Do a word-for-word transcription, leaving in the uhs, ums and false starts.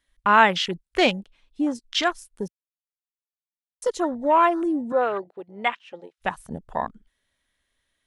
I should think he is just the such a wily rogue would naturally fasten upon.